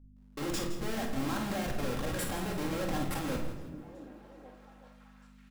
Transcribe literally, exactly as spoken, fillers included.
Келечекте мындай Кыргызстанда демелер кандай?